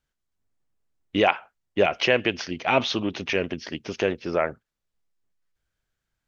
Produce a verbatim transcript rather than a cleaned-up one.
Ja, ja, Champions League, absolute Champions League, das kann ich dir sagen.